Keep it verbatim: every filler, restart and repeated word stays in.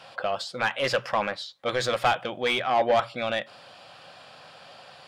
podcast, and that is a promise because of the fact that we are working on it